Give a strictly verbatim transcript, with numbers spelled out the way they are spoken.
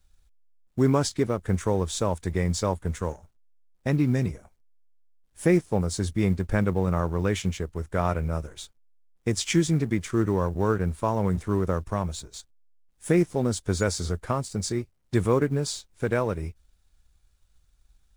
We must give up control of self to gain self-control. Endi Minio. Faithfulness is being dependable in our relationship with God and others. It's choosing to be true to our word and following through with our promises. Faithfulness possesses a constancy, devotedness, fidelity,